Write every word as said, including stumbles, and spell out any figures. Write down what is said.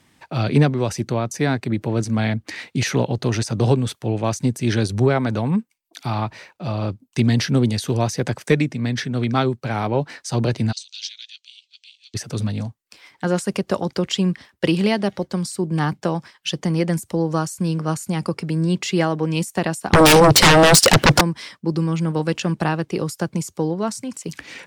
Iná by bola situácia, keby povedzme išlo o to, že sa dohodnú spoluvlastníci, že zbúrame dom a tí menšinoví nesúhlasia, tak vtedy tí menšinoví majú právo sa obrátiť na súd a žiadať, aby, aby sa to zmenilo. A zase, keď to otočím, prihliada potom súd na to, že ten jeden spoluvlastník vlastne ako keby ničí alebo nestará sa o nehnuteľnosť a potom budú možno vo väčšom práve tí ostatní spoluvlastníci?